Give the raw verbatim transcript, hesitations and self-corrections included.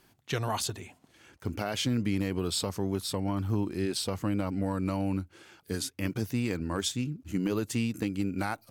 generosity. Compassion, being able to suffer with someone who is suffering, not more known as empathy and mercy. Humility, thinking not